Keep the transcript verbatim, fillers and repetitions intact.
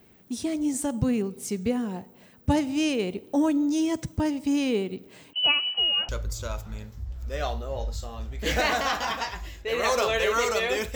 Я не забыл тебя. Поверь. О, нет, поверь. Up and stuff, I mean, they all know all the songs because they, they wrote them. They wrote them, dude.